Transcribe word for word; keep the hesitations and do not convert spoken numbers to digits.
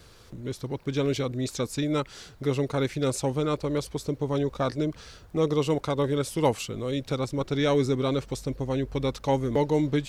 Jest to odpowiedzialność administracyjna, grożą kary finansowe, natomiast w postępowaniu karnym no, grożą kary o wiele surowsze. No i teraz materiały zebrane w postępowaniu podatkowym mogą być